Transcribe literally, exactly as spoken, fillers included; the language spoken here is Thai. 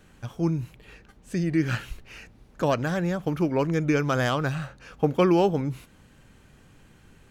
แล้วคุณสี่เดือนก่อนหน้านี้ผมถูกลดเงินเดือนมาแล้วนะผมก็รู้ว่าผม